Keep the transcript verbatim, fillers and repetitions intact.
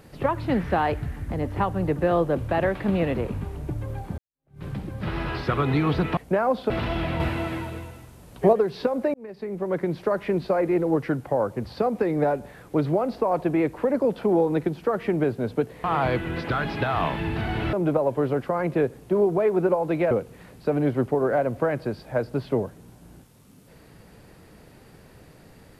construction site, and it's helping to build a better community. Seven News at now. So well, there's something missing from a construction site in Orchard Park. It's something that was once thought to be a critical tool in the construction business, but five starts now. Some developers are trying to do away with it altogether. seven News reporter Adam Francis has the story.